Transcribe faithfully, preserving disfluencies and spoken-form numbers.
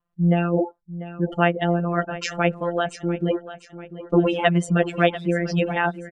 No, no, replied Eleanor a trifle less rudely, but we have as much right here as you have.